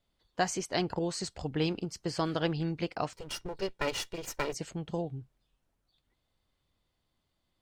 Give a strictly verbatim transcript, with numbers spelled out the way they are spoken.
Das ist ein großes Problem, insbesondere im Hinblick auf den Schmuggel beispielsweise von Drogen.